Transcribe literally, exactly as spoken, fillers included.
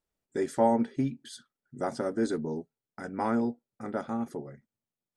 They formed heaps that are visible a mile and a half away.